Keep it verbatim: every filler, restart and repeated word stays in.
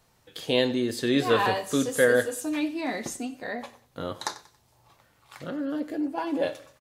candies. So these yeah, are the food just, fair. It's this one right here, Sneaker. Oh. I don't know, I couldn't find it.